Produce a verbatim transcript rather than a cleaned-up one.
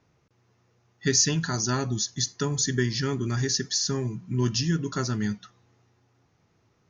Recém-casados estão se beijando na recepção no dia do casamento.